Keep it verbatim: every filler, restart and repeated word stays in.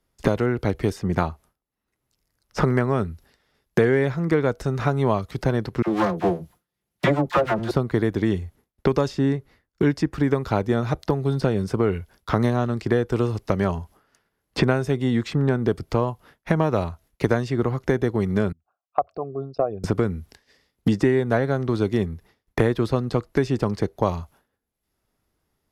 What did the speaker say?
를 발표했습니다. 성명은 내외의 한결같은 항의와 규탄에도 불구하고 미국과 남조선 괴뢰들이 또다시 을지 프리던 가디언 합동 군사 연습을 강행하는 길에 들어섰다며 지난 세기 육십 년대부터 해마다 계단식으로 확대되고 있는 합동 군사 연습은 미제의 날강도적인 대조선 적대시 정책과